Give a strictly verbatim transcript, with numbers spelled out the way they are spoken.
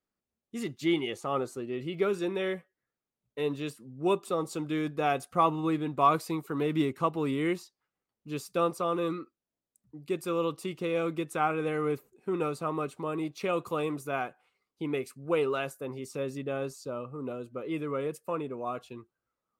he's a genius, honestly, dude. He goes in there and just whoops on some dude that's probably been boxing for maybe a couple years, just stunts on him, gets a little T K O, gets out of there with who knows how much money. Chael claims that he makes way less than he says he does, so who knows. But either way, it's funny to watch, and